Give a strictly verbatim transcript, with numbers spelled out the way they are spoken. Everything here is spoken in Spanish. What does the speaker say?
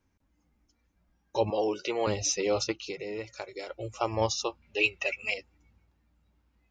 Como último deseo se quiere descargar un famoso de internet.